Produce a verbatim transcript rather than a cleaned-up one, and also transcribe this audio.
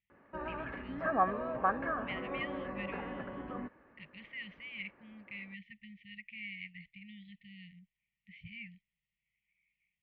Ah, van, van a- Me da miedo, pero capaz sea así. Es como que me hace pensar que el destino ya está decidido.